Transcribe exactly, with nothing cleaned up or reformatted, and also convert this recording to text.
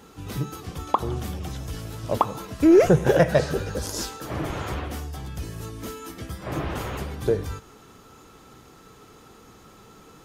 OK。对。